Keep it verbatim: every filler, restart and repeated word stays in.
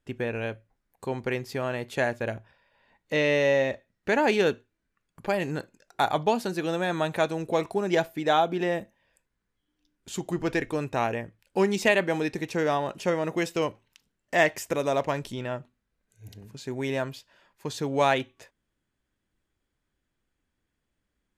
per comprensione, eccetera. E... Però io... Poi a Boston secondo me è mancato un qualcuno di affidabile su cui poter contare. Ogni serie abbiamo detto che c'avevamo, c'avevano questo extra dalla panchina. Mm-hmm. Fosse Williams, fosse White.